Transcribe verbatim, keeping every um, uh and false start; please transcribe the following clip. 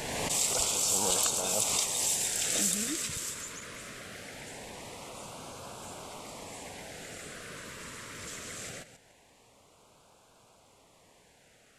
Similar style. Mm-hmm.